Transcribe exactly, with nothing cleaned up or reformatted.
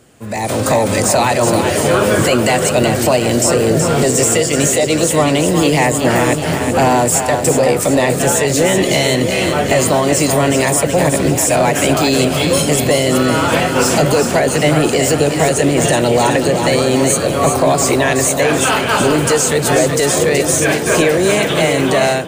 battle COVID, so I don't think that's going to play into his decision. He said he was running. He has not uh, stepped away from that decision, and as long as he's running, I support him. So I think he has been a good president. He is a good president. He's done a lot of good things across the United States, blue districts, red districts, period, and uh